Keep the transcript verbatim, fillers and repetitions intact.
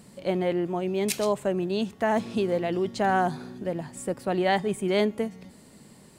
En el movimiento feminista y de la lucha de las sexualidades disidentes,